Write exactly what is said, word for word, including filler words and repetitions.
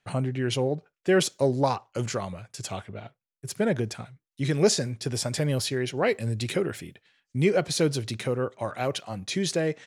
one hundred years old. There's a lot of drama to talk about. It's been a good time. You can listen to the Centennial series right in the Decoder feed. New episodes of Decoder are out on Tuesday,